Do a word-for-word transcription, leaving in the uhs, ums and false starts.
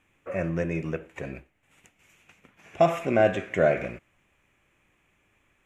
and Leni Lipton. Puff the Magic Dragon.